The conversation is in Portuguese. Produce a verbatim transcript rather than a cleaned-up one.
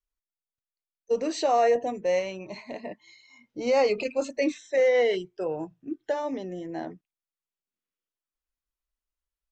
Tudo jóia também. E aí, o que que você tem feito? Então, menina.